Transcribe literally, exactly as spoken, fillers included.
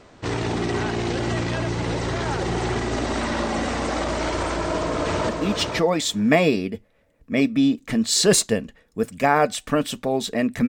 Each choice made may be consistent with God's principles and